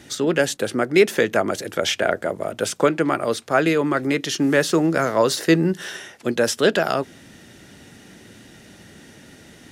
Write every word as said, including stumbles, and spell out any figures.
so, dass das Magnetfeld damals etwas stärker war. Das konnte man aus paläomagnetischen Messungen herausfinden. Und das dritte Argument,